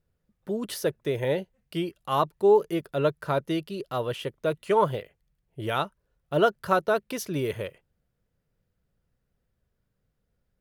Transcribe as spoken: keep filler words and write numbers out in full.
पूछ सकते हैं कि आपको एक अलग खाते की आवश्यकता क्यों है या अलग खाता किस लिए है।